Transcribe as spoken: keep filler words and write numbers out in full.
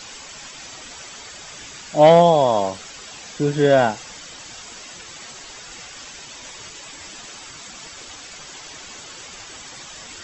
哦，就是